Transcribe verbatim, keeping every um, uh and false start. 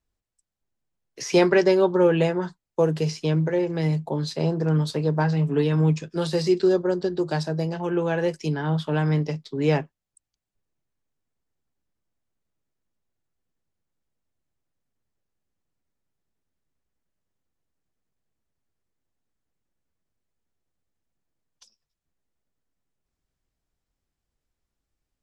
Siempre tengo problemas porque siempre me desconcentro, no sé qué pasa, influye mucho. No sé si tú de pronto en tu casa tengas un lugar destinado solamente a estudiar.